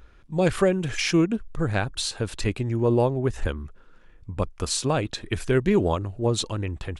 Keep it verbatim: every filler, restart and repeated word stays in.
My friend should, perhaps, have taken you along with him, but the slight, if there be one, was unintentional.